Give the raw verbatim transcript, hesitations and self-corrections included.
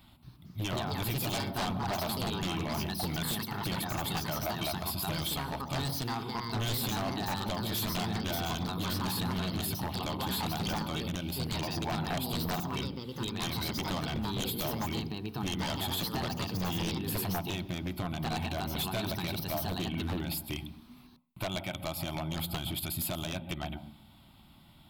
Joo, ja sitten laitetaan varaston piiloon kunnes Diasporasta käydään läpässä sitä jossain kohtaa. Myös siinä alkukohtauksessa nähdään, ja missä myöhemmissä kohtauksissa nähdään toi edellisen elokuvan vastasta. Eli se vitonen, josta oli viime jaksossa kuvattu, niin se sama D P vitonen nähdään myös tällä kertaa hyvin lyhyesti. Tällä kertaa siellä on jostain syystä sisällä jättimäinen